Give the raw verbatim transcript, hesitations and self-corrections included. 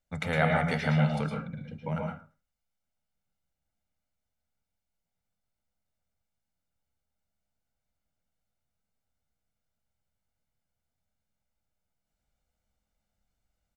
Che a me piace molto il Giappone.